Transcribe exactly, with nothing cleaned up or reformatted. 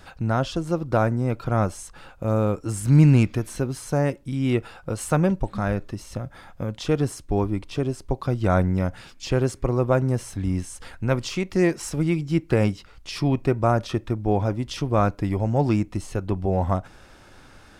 Наше завдання якраз е, змінити це все і е, самим покаятися е, через сповідь, через покаяння, через проливання сліз, навчити своїх дітей чути, бачити Бога, відчувати Його, молитися до Бога.